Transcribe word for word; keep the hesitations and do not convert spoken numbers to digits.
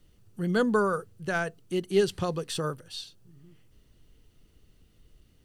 remember that it is public service.